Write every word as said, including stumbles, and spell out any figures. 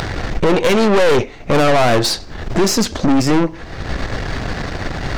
in any way in our lives, this is pleasing